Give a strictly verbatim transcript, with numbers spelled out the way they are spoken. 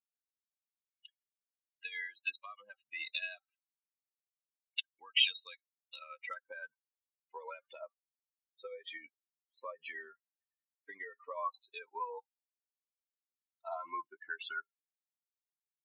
there's this bottom half of the app works just like a trackpad for a laptop. So as you slide your finger across, it will uh, move the cursor.